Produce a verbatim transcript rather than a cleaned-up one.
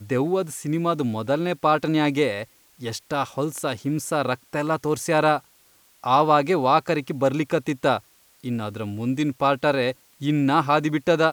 ದೆವ್ವದ್ ಸಿನಿಮಾದ್ ಮೊದಲ್ನೇ ಪಾರ್ಟನ್ಯಾಗೇ ಎಷ್ಟ ಹೊಲ್ಸ ಹಿಂಸಾ ರಕ್ತೆಲ್ಲಾ ತೋರ್ಸ್ಯಾರ, ಆವಾಗೇ ವಾಕರಕಿ ಬರ್ಲಿಕತ್ತಿತ್ತ ಇನ್ ಅದ್ರ ಮುಂದಿನ್ ಪಾರ್ಟರೇ ಇನ್ನಾ ಹಾದಿಬಿಟ್ಟದ.